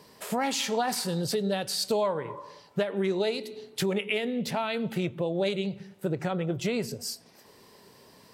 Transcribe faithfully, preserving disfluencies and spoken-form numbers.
fresh lessons in that story that relate to an end-time people waiting for the coming of Jesus.